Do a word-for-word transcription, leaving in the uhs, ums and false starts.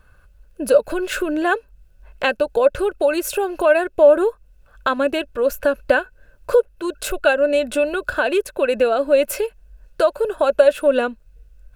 যখন শুনলাম এত কঠোর পরিশ্রম করার পরও আমাদের প্রস্তাবটা খুব তুচ্ছ কারণের জন্য খারিজ করে দেওয়া হয়েছে, তখন হতাশ হলাম।